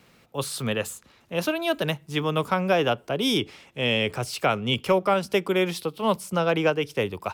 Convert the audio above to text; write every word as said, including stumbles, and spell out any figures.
おすすめです。それによってね、自分の考えだったり、えー、価値観に共感してくれる人とのつながりができたりとか、